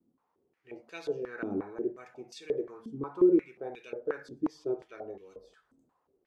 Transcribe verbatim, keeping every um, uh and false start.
Nel caso generale, la ripartizione dei consumatori dipende dal prezzo fissato dal negozio.